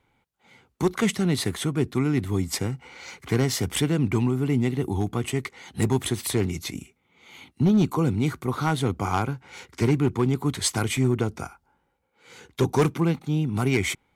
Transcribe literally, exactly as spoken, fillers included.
Pod kaštany se k sobě tulili dvojice, které se předem domluvili někde u houpaček nebo před střelnicí. Nyní kolem nich procházel pár, který byl poněkud staršího data. To korpulentní Marie